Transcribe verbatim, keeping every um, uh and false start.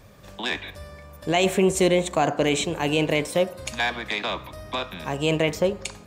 Lid. Life Insurance Corporation. Again right swipe. Navigate up button. Again right swipe.